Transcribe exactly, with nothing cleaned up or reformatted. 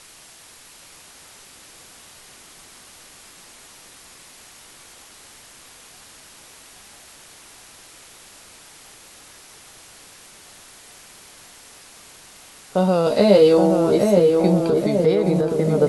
Aham, é, eu, esse filme que eu vi dele, da cena da